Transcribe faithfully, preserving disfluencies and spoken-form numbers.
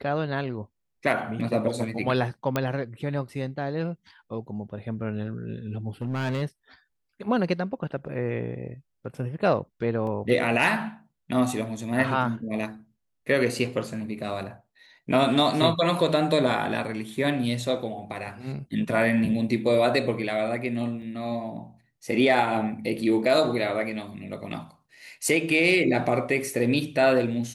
personificado en algo, Claro, no ¿viste? está Como, como, personificado. las, como en las religiones occidentales, o como por ejemplo en, el- en los musulmanes, que, bueno, que tampoco está eh, personificado, pero, ¿De Alá? No, si los musulmanes lo tienen ajá, como Alá. Creo que sí es personificado Alá. No, no, no sí. conozco tanto la, la religión y eso como para Ujú. entrar en ningún tipo de debate, porque la verdad que no, no sería equivocado, porque la verdad que no, no lo conozco. Sé que la parte extremista del